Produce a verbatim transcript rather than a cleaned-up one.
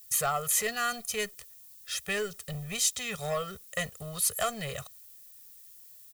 Salsiantiet speelt een wichtige rol in onze ernährung.